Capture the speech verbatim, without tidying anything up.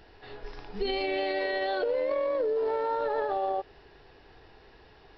Still